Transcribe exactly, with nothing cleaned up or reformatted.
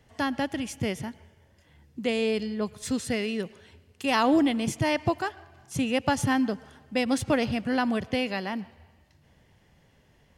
tanta tristeza de lo sucedido, que aún en esta época sigue pasando. Vemos, por ejemplo, la muerte de Galán.